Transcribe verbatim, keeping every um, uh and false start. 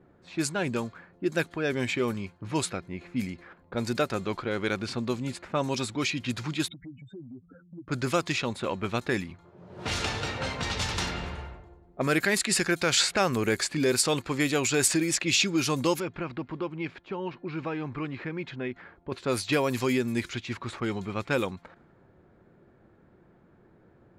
się znajdą, jednak pojawią się oni w ostatniej chwili. Kandydata do Krajowej Rady Sądownictwa może zgłosić dwudziestu pięciu sędziów lub dwa tysiące obywateli. Amerykański sekretarz stanu Rex Tillerson powiedział, że syryjskie siły rządowe prawdopodobnie wciąż używają broni chemicznej podczas działań wojennych przeciwko swoim obywatelom.